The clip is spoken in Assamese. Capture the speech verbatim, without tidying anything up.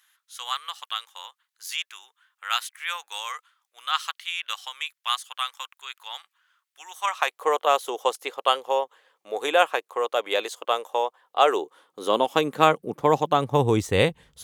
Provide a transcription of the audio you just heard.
চৌৱন্ন শতাংশ, যিটো ৰাষ্ট্ৰীয় গড় ঊনাষাঠি দশমিক পাঁচ শতাংশতকৈ কম। পুৰুষৰ সাক্ষৰতা চৌষষ্ঠি শতাংশ, মহিলাৰ সাক্ষৰতা বিয়াল্লিছ শতাংশ আৰু জনসংখ্যাৰ ওঠৰ শতাংশ হৈছে